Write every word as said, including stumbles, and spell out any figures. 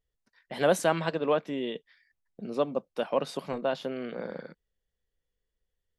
احنا بس اهم حاجه دلوقتي نظبط حوار السخنه ده، عشان